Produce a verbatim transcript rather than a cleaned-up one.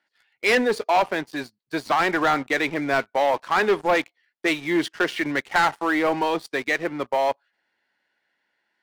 And this offense is designed around getting him that ball, kind of like they use Christian McCaffrey almost. They get him the ball.